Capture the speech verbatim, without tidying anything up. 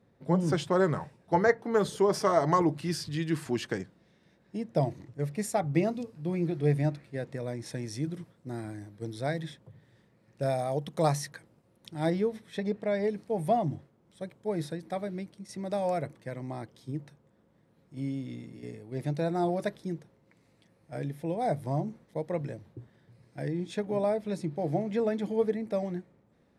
Conta hum. essa história, não. Como é que começou essa maluquice de, de Fusca aí? Então, eu fiquei sabendo do, do evento que ia ter lá em São Isidro, na Buenos Aires, da Autoclássica. Aí eu cheguei para ele, pô, vamos. Só que, pô, isso aí tava meio que em cima da hora, porque era uma quinta e o evento era na outra quinta. Aí ele falou, é, vamos, qual o problema? Aí a gente chegou lá e falei assim, pô, vamos de Land Rover então, né?